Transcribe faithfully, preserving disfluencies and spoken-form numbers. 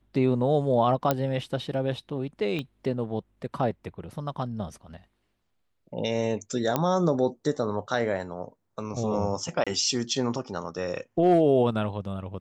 っていうのをもうあらかじめ下調べしておいて、行って登って帰ってくる。そんな感じなんですかね。えーっと、山登ってたのも海外の、あの、その、おー。世界一周中の時なので、おー、なるほど、なるほど。